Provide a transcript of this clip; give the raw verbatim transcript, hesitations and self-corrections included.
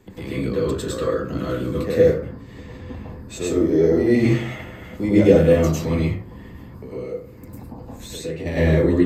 You can go to start, not even go cap. So yeah, we we got down twenty. But second half, we